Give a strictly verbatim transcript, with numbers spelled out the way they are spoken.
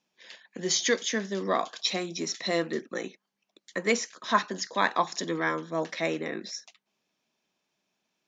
and the structure of the rock changes permanently. And this happens quite often around volcanoes.